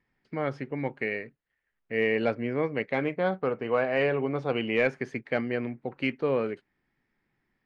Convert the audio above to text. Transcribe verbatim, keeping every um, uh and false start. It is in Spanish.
más así como que eh, las mismas mecánicas, pero te digo, hay hay algunas habilidades que sí cambian un poquito.